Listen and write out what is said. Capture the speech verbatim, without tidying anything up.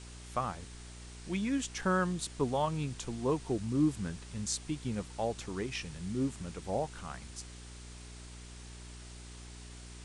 five. We use terms belonging to local movement in speaking of alteration and movement of all kinds.